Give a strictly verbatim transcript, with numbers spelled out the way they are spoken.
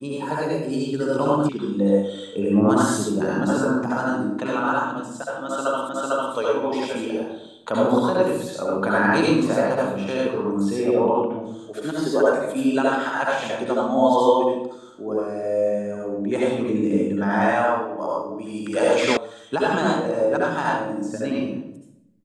في حاجة إيه كده درامتي لل للممثل، يعني مثلًا تعالَ نتكلم على أحمد السقا مثلًا في مثلًا طيور وشفيقة، كان مختلف أو كان عاجبني ساعتها في المشاهد الرومانسية برضه، وفي نفس الوقت كان في لمحة أكشن كده إن هو ضابط و وبيحمي ال اللي معاه و وبيعيشوا لمحة لمحة إنسانية.